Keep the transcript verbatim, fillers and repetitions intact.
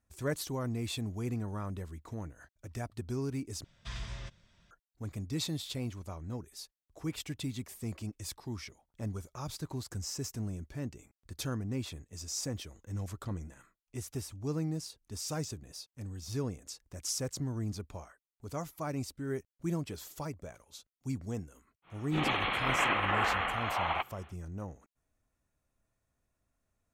Threats to our nation waiting around every corner. Adaptability is when conditions change without notice. Quick strategic thinking is crucial, and with obstacles consistently impending, determination is essential in overcoming them. It's this willingness, decisiveness, and resilience that sets Marines apart. With our fighting spirit, we don't just fight battles, we win them. Marines are the constant our nation counts on to fight the unknown.